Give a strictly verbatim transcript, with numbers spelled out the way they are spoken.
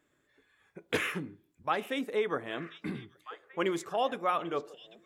By faith, Abraham, when he was called to go out into a